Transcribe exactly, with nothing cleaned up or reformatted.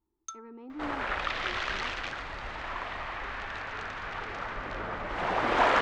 It remained in my